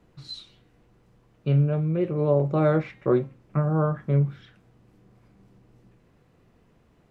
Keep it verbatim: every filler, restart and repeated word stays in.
In the middle of the street are him.